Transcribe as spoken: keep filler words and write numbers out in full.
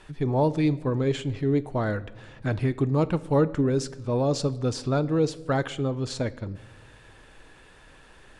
him all the information he required, and he could not afford to risk the loss of the slenderest fraction of a second.